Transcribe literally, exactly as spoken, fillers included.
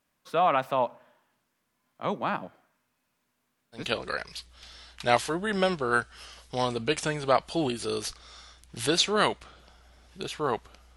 saw it, I thought, oh, wow. In kilograms. Now, if we remember, one of the big things about pulleys is this rope, this rope